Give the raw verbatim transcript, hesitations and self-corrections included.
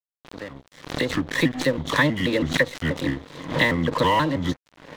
them. They should treat them kindly and respectfully. And the Quran